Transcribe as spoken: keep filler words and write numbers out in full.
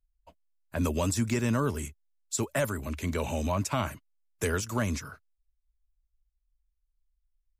and the ones who get in early so everyone can go home on time. There's Grainger,